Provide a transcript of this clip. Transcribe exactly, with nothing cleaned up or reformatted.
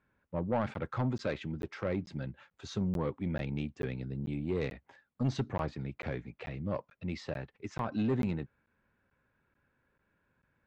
My wife had a conversation with a tradesman for some work we may need doing in the new year. Unsurprisingly, COVID came up, and he said, "It's like living in a